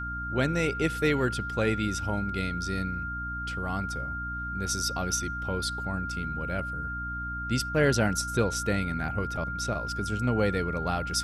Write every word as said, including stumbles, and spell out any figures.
When they, if they were to play these home games in Toronto, and this is obviously post-quarantine, whatever, these players aren't still staying in that hotel themselves, because there's no way they would allow just